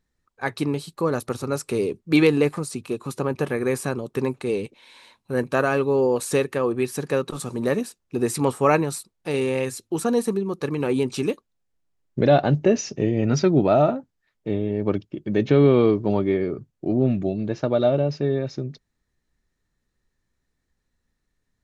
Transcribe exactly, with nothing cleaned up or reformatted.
Aquí en México, las personas que viven lejos y que justamente regresan o tienen que rentar algo cerca o vivir cerca de otros familiares, le decimos foráneos. Eh, es- ¿usan ese mismo término ahí en Chile? Mira, antes eh, no se ocupaba, eh, porque de hecho como que hubo un boom de esa palabra hace, hace un